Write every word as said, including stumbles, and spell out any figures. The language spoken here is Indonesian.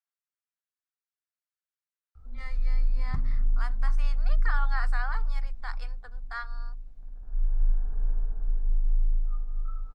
Iya iya iya. Lantas ini kalau nggak salah nyeritain tentang